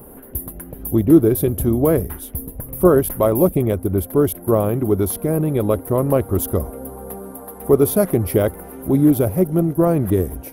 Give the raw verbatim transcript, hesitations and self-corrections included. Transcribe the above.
We do this in two ways. First, by looking at the dispersed grind with a scanning electron microscope. For the second check, we use a Hegman grind gauge.